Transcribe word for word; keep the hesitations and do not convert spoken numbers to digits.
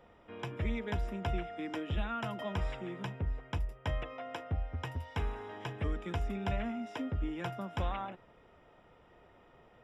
Viver sem ti, baby, eu já não consigo. O teu silêncio me afora.